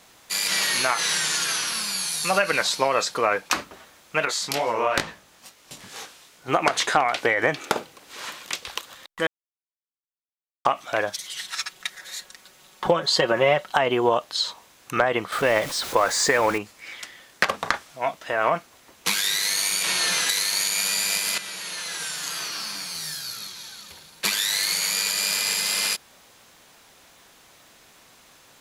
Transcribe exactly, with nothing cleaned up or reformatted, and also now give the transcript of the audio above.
Nah. Not even the slightest glow. Not a smaller load. Not much current there then. Hot motor. zero point seven amp, eighty watts. Made in France by Celni. Alright, power on.